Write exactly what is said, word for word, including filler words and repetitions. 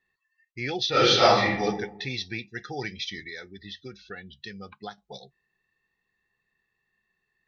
He also started work at Teesbeat Recording Studio with his good friend Dimmer Blackwell.